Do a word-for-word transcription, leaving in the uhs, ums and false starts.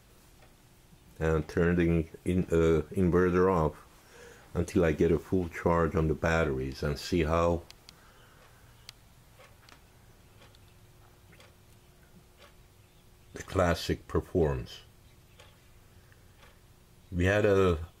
and turn the in, uh, inverter off until I get a full charge on the batteries and see how the Classic performs. We had a